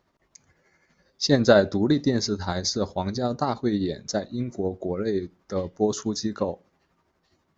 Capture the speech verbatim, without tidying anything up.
现在独立电视台是皇家大汇演在英国国内的播出机构。